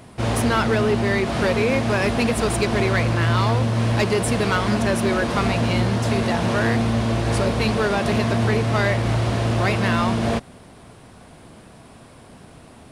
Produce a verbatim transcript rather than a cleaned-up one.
It's not really very pretty, but I think it's supposed to get pretty right now. I did see the mountains as we were coming into Denver, so I think we're about to hit the pretty part right now.